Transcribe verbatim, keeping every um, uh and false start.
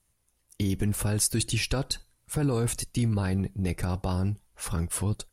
Ebenfalls durch die Stadt verläuft die Main-Neckar-Bahn Frankfurt